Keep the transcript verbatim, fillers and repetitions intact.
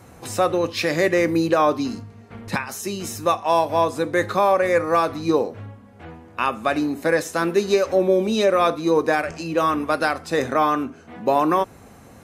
صد و چهل میلادی تأسیس و آغاز بکار رادیو. اولین فرستنده عمومی رادیو در ایران و در تهران با نام